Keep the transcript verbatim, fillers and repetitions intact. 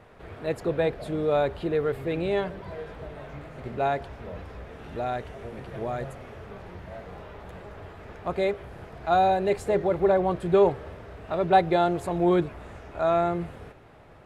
Let's go back to uh, kill everything here. Make it black, black, make it white. Okay, uh, next step, what would I want to do? I have a black gun, some wood. Um,